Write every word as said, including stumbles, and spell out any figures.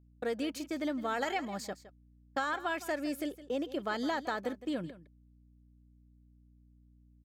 പ്രതീക്ഷിച്ചതിലും വളരെ മോശം. കാർ വാഷ് സർവീസിൽ എനിക്ക് വല്ലാത്ത അതൃപ്തിയുണ്ട്.